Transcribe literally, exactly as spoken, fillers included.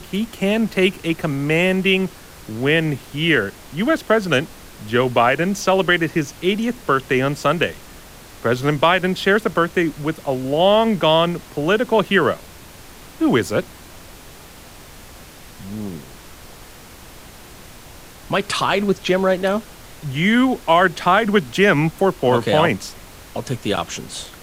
he can take a commanding win here. U S President Joe Biden celebrated his eightieth birthday on Sunday. President Biden shares the birthday with a long-gone political hero. Who is it? Ooh. Am I tied with Jim right now? You are tied with Jim for four okay, points. I'll, I'll take the options.